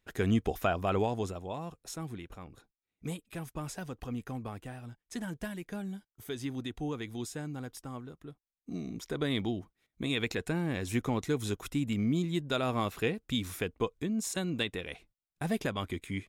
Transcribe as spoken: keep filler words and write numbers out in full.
reconnu pour faire valoir vos avoirs sans vous les prendre. Mais quand vous pensez à votre premier compte bancaire, tu sais, dans le temps à l'école, là, vous faisiez vos dépôts avec vos scènes dans la petite enveloppe. Là. Hum, c'était bien beau. Mais avec le temps, ce vieux compte-là vous a coûté des milliers de dollars en frais, puis vous ne faites pas une scène d'intérêt. Avec la Banque Q,